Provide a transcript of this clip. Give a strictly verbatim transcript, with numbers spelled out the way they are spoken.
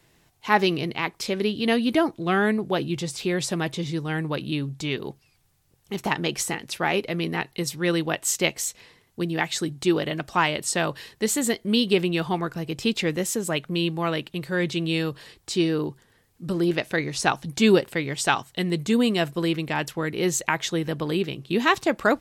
having an activity. You know, you don't learn what you just hear so much as you learn what you do, if that makes sense, right? I mean, that is really what sticks when you actually do it and apply it. So this isn't me giving you homework like a teacher. This is like me more like encouraging you to believe it for yourself, do it for yourself. And the doing of believing God's word is actually the believing. You have to appropriate